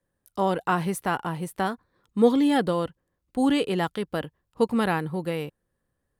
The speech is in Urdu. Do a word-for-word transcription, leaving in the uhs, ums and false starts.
اور آہستہ آہستہ مغلیہ دور پورے علاقے پر حکمران ہو گئے ۔